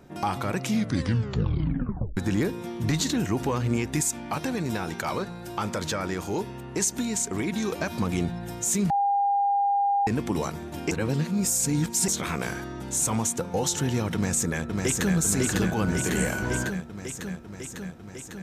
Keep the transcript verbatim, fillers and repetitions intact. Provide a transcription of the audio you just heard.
ආකාර කිහිපයකින් විදුලිය ඩිජිටල් රූපවාහිනියේ තිස් අටවැනි නාලිකාව අන්තර්ජාලය හෝ S B S radio app මගින් සිංහ දෙන්න පුළුවන්. එරවලහි සේෆ් සිස්රහන සමස්ත ඕස්ට්‍රේලියාවට මැසින එකම සේකල ගුවන් විදුලිය.